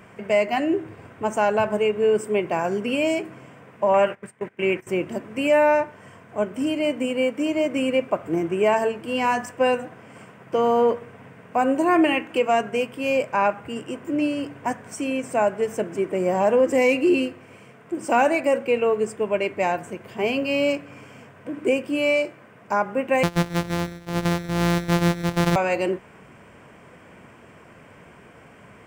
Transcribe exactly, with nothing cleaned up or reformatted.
बैगन मसाला भरे हुए उसमें डाल दिए और उसको प्लेट से ढक दिया और धीरे धीरे धीरे धीरे पकने दिया हल्की आंच पर। तो पंद्रह मिनट के बाद देखिए आपकी इतनी अच्छी स्वादिष्ट सब्ज़ी तैयार हो जाएगी। तो सारे घर के लोग इसको बड़े प्यार से खाएंगे। तो देखिए आप भी ट्राई बैगन